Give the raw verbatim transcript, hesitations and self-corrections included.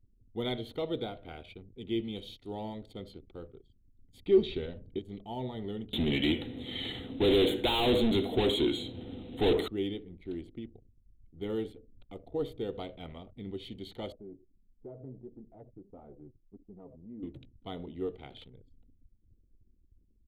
When I discovered that passion, it gave me a strong sense of purpose. Skillshare is an online learning community where there's thousands of courses for creative and curious people. There is a course there by Emma in which she discusses seven different exercises which can help you find what your passion is.